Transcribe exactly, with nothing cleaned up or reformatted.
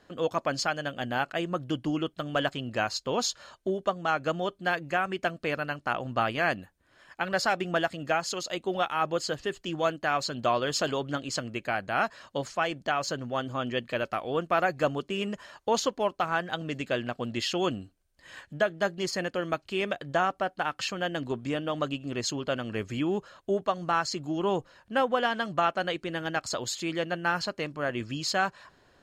o kapansanan ng anak ay magdudulot ng malaking gastos upang magamot na gamit ang pera ng taong bayan. Ang nasabing malaking gastos ay kung aabot sa fifty-one thousand dollars sa loob ng isang dekada o five thousand one hundred kada taon para gamutin o suportahan ang medikal na kondisyon. Dagdag ni Senator McKim, dapat na aksyonan ng gobyerno ang magiging resulta ng review upang masiguro na wala ng bata na ipinanganak sa Australia na nasa temporary visa